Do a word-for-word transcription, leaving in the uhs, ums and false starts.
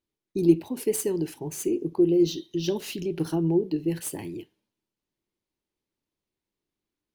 Il est professeur de français au collège Jean-Philippe Rameau de Versailles.